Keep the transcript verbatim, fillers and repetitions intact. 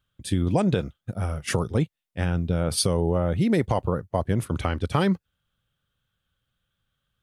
to London uh, shortly. And uh, so uh, he may pop, pop in from time to time.